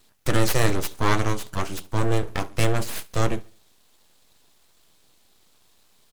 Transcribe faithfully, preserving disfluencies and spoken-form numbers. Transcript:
Trece de los cuadros corresponden a temas históricos